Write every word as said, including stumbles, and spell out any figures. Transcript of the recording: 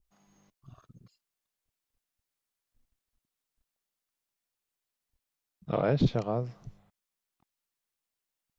Ouais, Shiraz.